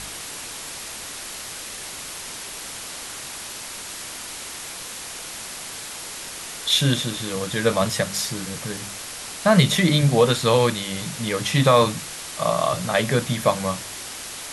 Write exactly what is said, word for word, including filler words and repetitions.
是是是，我觉得蛮想试的。对，那你去英国的时候，你你有去到呃哪一个地方吗？